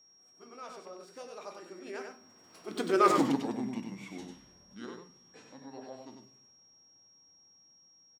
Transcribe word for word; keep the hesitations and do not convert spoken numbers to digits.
بالمناسبة الأسكان اللي حطيتوا فيها أنتم بيناتكم